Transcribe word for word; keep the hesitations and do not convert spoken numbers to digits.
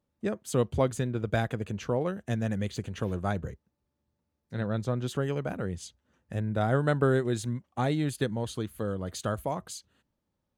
Yep. So it plugs into the back of the controller, and then it makes the controller vibrate. And it runs on just regular batteries. And I remember it was, I used it mostly for like Star Fox.